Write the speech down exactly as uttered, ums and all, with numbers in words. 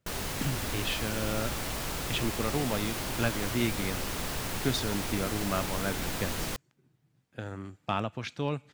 És, és amikor a római levél végén köszönti a Rómában levőket Pál apostol,